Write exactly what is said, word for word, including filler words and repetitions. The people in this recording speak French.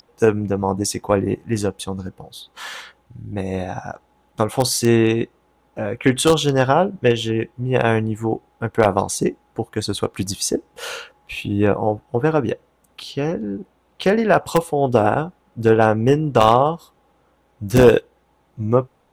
de me demander c'est quoi les, les options de réponse. Mais euh, dans le fond, c'est euh, culture générale, mais j'ai mis à un niveau un peu avancé pour que ce soit plus difficile. Puis euh, on, on verra bien. Quelle, quelle est la profondeur de la mine d'or de Mop